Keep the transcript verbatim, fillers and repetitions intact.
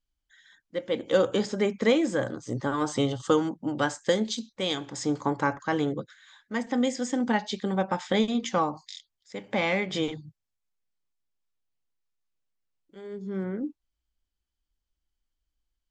Depende. Eu, eu estudei três anos, então, assim, já foi um, um bastante tempo, assim, em contato com a língua. Mas também, se você não pratica, e não vai pra frente, ó, você perde. Uhum.